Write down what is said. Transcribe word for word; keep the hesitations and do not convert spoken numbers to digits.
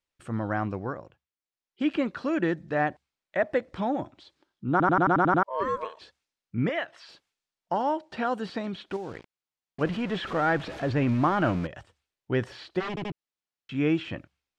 from around the world. He concluded that epic poems, not, not, not, not, not myths, all tell the same story, what he describes as a monomyth with stated initiation